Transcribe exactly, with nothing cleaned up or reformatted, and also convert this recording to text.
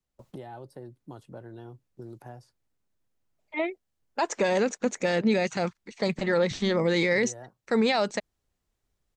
Yeah, I would say much better now than the past. Okay. That's good. That's that's good. You guys have strengthened your relationship over the years. Yeah. For me, I would say